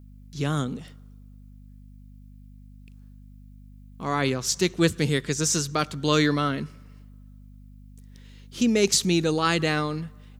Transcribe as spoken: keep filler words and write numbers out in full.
young. All right, y'all, stick with me here because this is about to blow your mind. He makes me to lie down